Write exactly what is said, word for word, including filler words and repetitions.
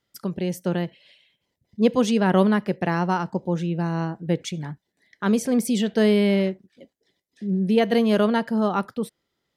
v priestore nepožíva rovnaké práva, ako požíva väčšina. A myslím si, že to je vyjadrenie rovnakého aktu